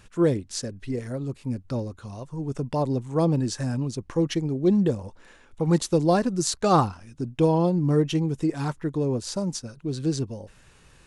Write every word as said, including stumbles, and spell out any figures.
"Great," said Pierre, looking at Dólokhov, who with a bottle of rum in his hand was approaching the window, from which the light of the sky, the dawn merging with the afterglow of sunset, was visible.